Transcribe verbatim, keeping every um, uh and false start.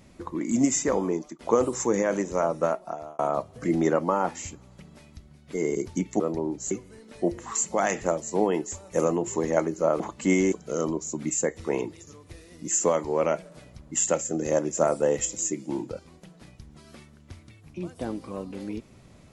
Inicialmente, quando foi realizada a primeira marcha, é, e por não sei ou por quais razões ela não foi realizada, porque anos subsequentes, e só agora está sendo realizada esta segunda. Então, Claudemir,